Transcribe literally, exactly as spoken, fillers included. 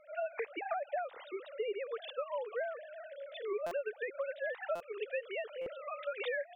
fifty-five thousand seat stadium was sold out to another big one of that company. The N B A is also here.